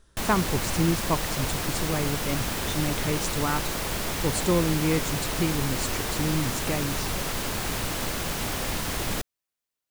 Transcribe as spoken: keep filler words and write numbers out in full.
Sam put it in his pocket and took it away with him, she made haste to add, forestalling the urgent appeal in Miss Triptolini's gaze.